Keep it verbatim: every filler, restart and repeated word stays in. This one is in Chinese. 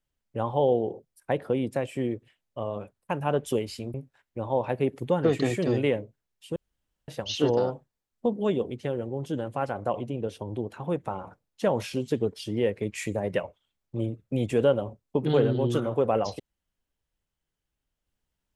然后还可以再去呃看他的嘴型，然后还可以不断的去训练。所以想说，会不会有一天人工智能发展到一定的程度，它会把教师这个职业给取代掉？你你觉得呢？会不会人工智能会把老师？